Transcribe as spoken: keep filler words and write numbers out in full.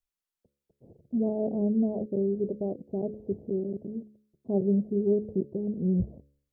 While I'm not worried about job security, having fewer people means